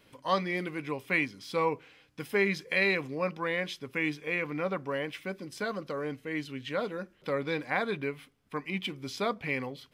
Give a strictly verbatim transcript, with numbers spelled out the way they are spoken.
on the individual phases. So the phase A of one branch, the phase A of another branch, fifth and seventh are in phase with each other, are then additive from each of the subpanels,